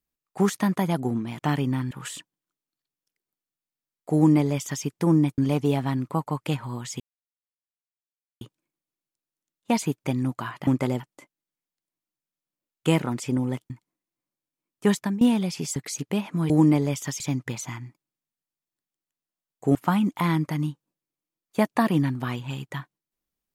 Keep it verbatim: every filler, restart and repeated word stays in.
Kustantaja Gumme tarinanrus. Kuunnellessasi tunnet leviävän koko kehoosi. Ja sitten nukahda kuuntelevat. Kerron sinulle, josta mielesi syksi pehmoi kuunnellessasi sen pesän. Kuun vain ääntäni ja tarinan vaiheita.